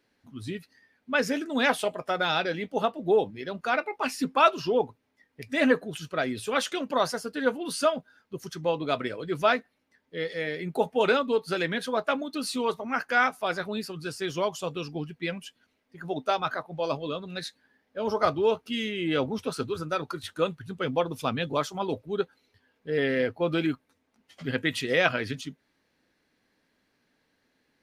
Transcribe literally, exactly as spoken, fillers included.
inclusive, mas ele não é só para estar na área ali e empurrar para o gol. Ele é um cara para participar do jogo. Ele tem recursos para isso. Eu acho que é um processo de evolução do futebol do Gabriel. Ele vai é, é, incorporando outros elementos. Ele vai estar muito ansioso para marcar. Fase ruim, são dezesseis jogos, só dois gols de pênalti. Tem que voltar a marcar com bola rolando, mas é um jogador que alguns torcedores andaram criticando, pedindo para ir embora do Flamengo. Eu acho uma loucura é, quando ele, de repente, erra. A gente